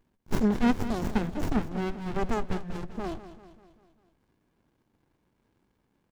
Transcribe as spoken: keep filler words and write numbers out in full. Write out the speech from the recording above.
นะคะสีสันที่สวยงามในฤดูใบไม้ผลิ